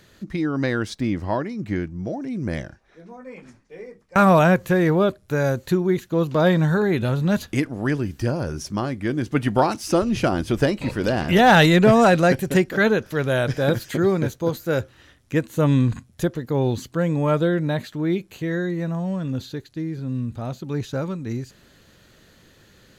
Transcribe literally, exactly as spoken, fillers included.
Peter Mayor Steve Harding. Good morning, Mayor. Good morning, Dave. Oh, I tell you what, uh, two weeks goes by in a hurry, doesn't it? It really does. My goodness. But you brought sunshine, so thank you for that. Yeah, you know, I'd like to take credit for that. That's true, and it's supposed to get some typical spring weather next week here, you know, in the sixties and possibly seventies.